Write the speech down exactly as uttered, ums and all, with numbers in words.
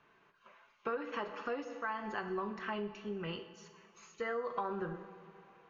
Both had close friends and longtime teammates still on the